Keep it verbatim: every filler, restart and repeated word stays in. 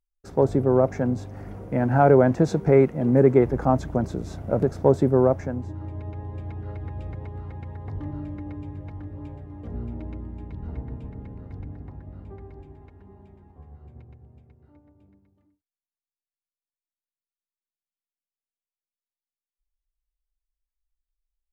Explosive eruptions and how to anticipate and mitigate the consequences of explosive eruptions.